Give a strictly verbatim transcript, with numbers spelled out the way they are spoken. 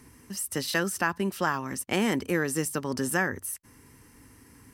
to show-stopping flowers and irresistible desserts.